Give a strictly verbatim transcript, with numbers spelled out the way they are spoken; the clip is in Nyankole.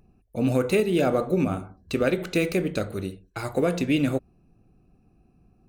Omu hoteri y'abaguma tibari kuteeka ebitakuri ahakuba tibiineho